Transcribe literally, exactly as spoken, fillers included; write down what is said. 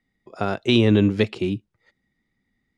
uh, Ian and Vicky.